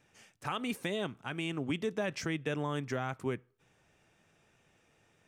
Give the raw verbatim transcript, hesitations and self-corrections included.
Tommy Pham. I mean, we did that trade deadline draft with